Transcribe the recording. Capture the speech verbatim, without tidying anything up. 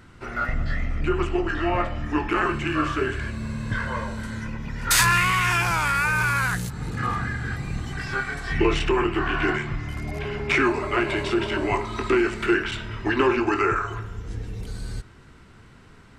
Give us what we want, we'll guarantee your safety. Let's start at the beginning. Cuba, nineteen sixty-one, the Bay of Pigs. We know you were there.